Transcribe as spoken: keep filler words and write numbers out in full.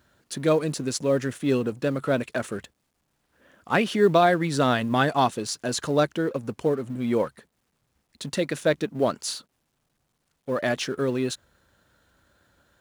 to go into this larger field of democratic effort. I hereby resign my office as Collector of the Port of New York, to take effect at once, or at your earliest